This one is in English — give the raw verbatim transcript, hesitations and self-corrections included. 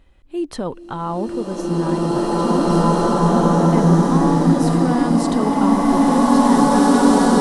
He told out with his nine lectures, and all his friends told out with